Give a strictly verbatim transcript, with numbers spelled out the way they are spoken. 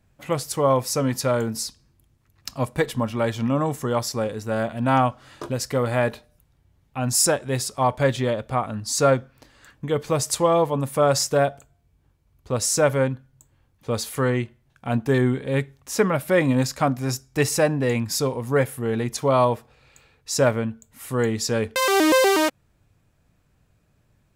plus twelve semitones of pitch modulation on all three oscillators there. And now let's go ahead and set this arpeggiator pattern. So we go plus twelve on the first step, plus seven, plus three, and do a similar thing in this kind of this descending sort of riff really. twelve, seven, three. So